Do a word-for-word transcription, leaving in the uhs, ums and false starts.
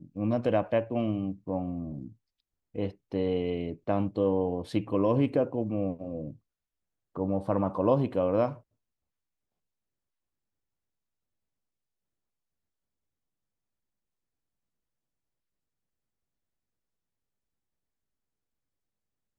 una terapia con, con este, tanto psicológica como, como farmacológica, ¿verdad?